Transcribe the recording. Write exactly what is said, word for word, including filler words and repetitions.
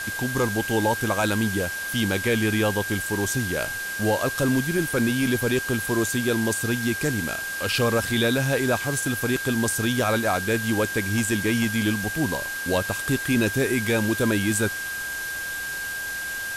كبرى البطولات العالمية في مجال رياضة الفروسية. وألقى المدير الفني لفريق الفروسية المصري كلمة أشار خلالها إلى حرص الفريق المصري على الإعداد والتجهيز الجيد للبطولة وتحقيق نتائج متميزة